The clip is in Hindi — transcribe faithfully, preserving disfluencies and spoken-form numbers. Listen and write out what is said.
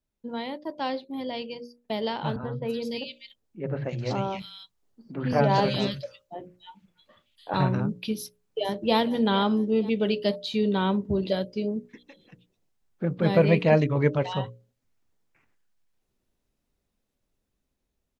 बनवाया था ताजमहल, आई गेस। पहला हाँ आंसर हाँ, सही है मेरा। ये तो सही है। आ, दूसरा किसकी आंसर याद में बताओ। हाँ आम हाँ। किस याद, यार मैं नाम में भी बड़ी कच्ची हूँ, नाम भूल जाती हूँ। पे, पेपर अरे में क्या किस लिखोगे परसों? यार,